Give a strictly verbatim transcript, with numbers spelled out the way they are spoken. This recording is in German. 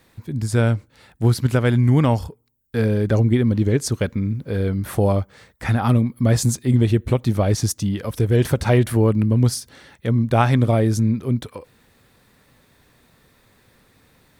in dieser, wo es mittlerweile nur noch äh, darum geht, immer die Welt zu retten, ähm, vor, keine Ahnung, meistens irgendwelche Plot-Devices, die auf der Welt verteilt wurden. Man muss ähm, dahin reisen und